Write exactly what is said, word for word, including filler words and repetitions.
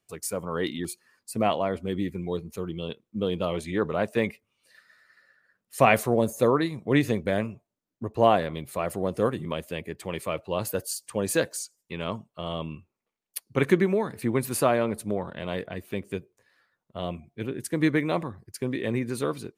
like seven or eight years. Some outliers, maybe even more than thirty million dollars a year. But I think five for one thirty. What do you think, Ben? Reply. I mean, five for one thirty, you might think at twenty-five plus, that's twenty-six, you know? Um, but it could be more. If he wins the Cy Young, it's more. And I, I think that um, it, it's going to be a big number. It's going to be, and he deserves it.